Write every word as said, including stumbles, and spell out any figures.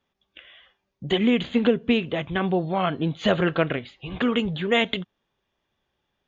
The lead single peaked at number one in several countries, including United